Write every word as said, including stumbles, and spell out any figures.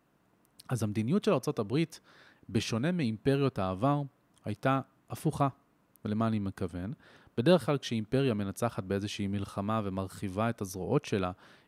אז המדיניות של ארצות הברית, בשונה מאימפריות העבר, הייתה הפוכה. ולמה אני מכוון? בדרך כלל כשאימפריה מנצחת באיזושהי מלחמה ומרחיבה את הזרועות שלה,